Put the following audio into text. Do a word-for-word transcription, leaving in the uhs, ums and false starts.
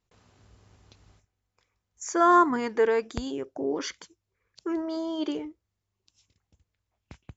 самые дорогие кошки в мире